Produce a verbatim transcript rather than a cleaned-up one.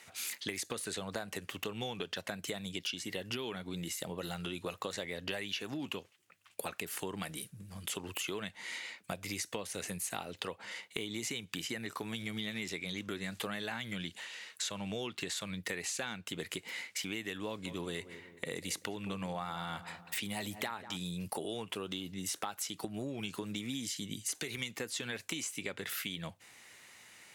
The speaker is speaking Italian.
Le risposte sono tante in tutto il mondo, è già tanti anni che ci si ragiona, quindi stiamo parlando di qualcosa che ha già ricevuto qualche forma di non soluzione ma di risposta senz'altro, e gli esempi sia nel Convegno Milanese che nel libro di Antonella Agnoli sono molti e sono interessanti, perché si vede luoghi dove eh, rispondono a finalità di incontro, di, di spazi comuni, condivisi, di sperimentazione artistica perfino.